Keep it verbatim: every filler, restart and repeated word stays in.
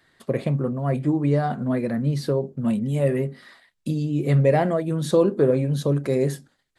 Por ejemplo, no hay lluvia, no hay granizo, no hay nieve, y en verano hay un sol, pero hay un sol que es